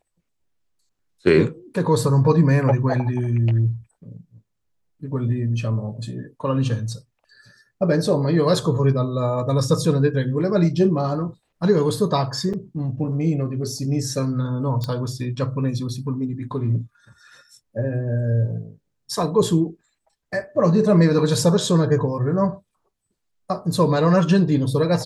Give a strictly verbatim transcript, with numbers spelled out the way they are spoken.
Sì, che, che costano un po' di meno di quelli, di quelli, diciamo così, con la licenza. Vabbè, insomma, io esco fuori dalla, dalla stazione dei treni con le valigie in mano, arriva questo taxi, un pulmino di questi Nissan, no, sai, questi giapponesi, questi pulmini piccolini. Eh, salgo su, eh, però dietro a me vedo che c'è questa persona che corre, no? Ah, insomma, era un argentino, sto ragazzo